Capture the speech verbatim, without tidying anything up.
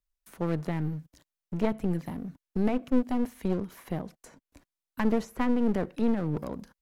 for them, getting them, making them feel felt, understanding their inner world,